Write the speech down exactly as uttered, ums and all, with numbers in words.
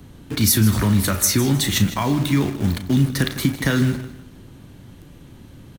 Die Synchronisation zwischen Audio und Untertiteln